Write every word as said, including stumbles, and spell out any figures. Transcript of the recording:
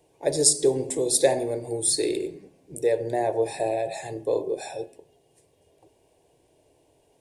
I just don't trust anyone who say they've never had hand-power help.